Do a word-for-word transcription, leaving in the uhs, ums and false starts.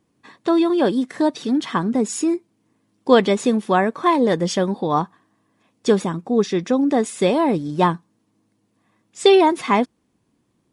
都拥有一颗平常的心，过着幸福而快乐的生活，就像故事中的随尔一样。虽然财